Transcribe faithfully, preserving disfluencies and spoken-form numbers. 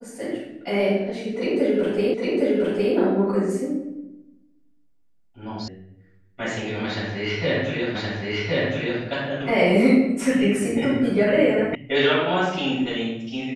Bastante. É, acho que trinta de proteína, trinta de proteína, alguma coisa assim. Não sei. Mas cinco gramas já fez, é frio, já fez, é frio, caramba. É, você tem que se entupir de areia, né? Eu jogo umas quinze ali, quinze